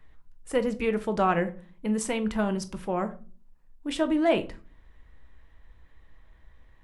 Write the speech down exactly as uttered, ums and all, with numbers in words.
said his beautiful daughter, in the same tone as before. "We shall be late."